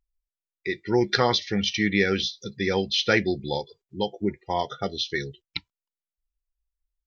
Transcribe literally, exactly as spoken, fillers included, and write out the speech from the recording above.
It broadcast from studios at the old stable block, Lockwood Park, Huddersfield.